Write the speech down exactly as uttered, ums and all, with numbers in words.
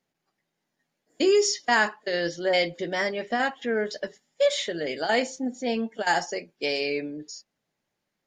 These factors led to manufacturers officially licensing classic games.